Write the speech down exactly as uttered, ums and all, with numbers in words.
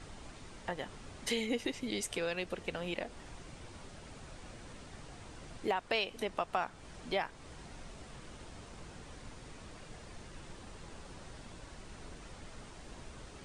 Allá. Y es que bueno, ¿y por qué no gira? La P de papá. Ya.